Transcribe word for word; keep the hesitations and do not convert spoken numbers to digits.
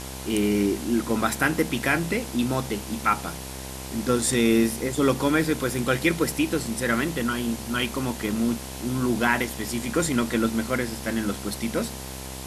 eh, con bastante picante y mote y papa. Entonces eso lo comes pues en cualquier puestito, sinceramente, no hay, no hay como que muy, un lugar específico, sino que los mejores están en los puestitos.